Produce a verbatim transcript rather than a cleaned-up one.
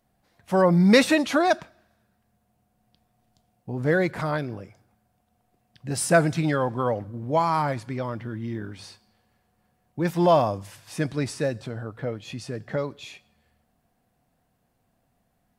For a mission trip? Well, very kindly, this seventeen-year-old girl, wise beyond her years, with love, simply said to her coach, she said, "Coach,